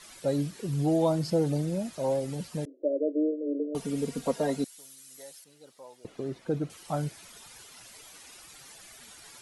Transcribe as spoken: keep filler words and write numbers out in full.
भाई वो आंसर नहीं है और मैं इसमें ज़्यादा देर नहीं लूँगा क्योंकि मेरे को पता है कि तुम गैस नहीं कर पाओगे। तो इसका जो आंसर